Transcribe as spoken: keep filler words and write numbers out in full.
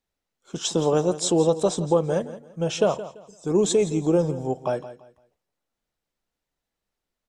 Kečč tebɣiḍ ad tesweḍ aṭas n waman, maca drus ay d-yeggran deg ubuqal.